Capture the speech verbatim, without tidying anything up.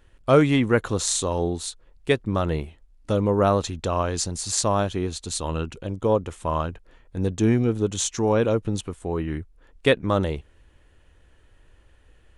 O ye reckless souls, get money, though morality dies and society is dishonoured and God defied, and the doom of the destroyed opens before you. Get money.